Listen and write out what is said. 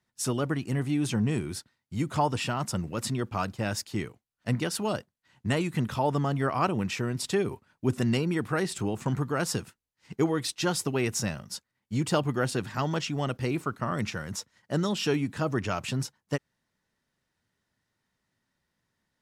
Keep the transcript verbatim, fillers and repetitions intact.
Celebrity interviews or news, you call the shots on what's in your podcast queue. And guess what? Now you can call them on your auto insurance too with the Name Your Price tool from Progressive. It works just the way it sounds. You tell Progressive how much you want to pay for car insurance, and they'll show you coverage options that